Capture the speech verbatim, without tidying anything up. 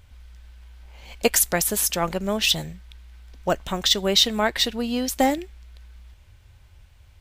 Expresses strong emotion. What punctuation mark should we use then?